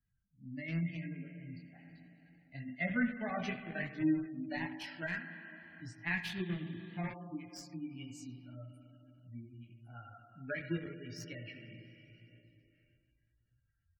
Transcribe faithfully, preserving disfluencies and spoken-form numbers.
The manhandler comes back. And every project that I do from that track is actually going to help the expediency of the uh, regularly scheduled.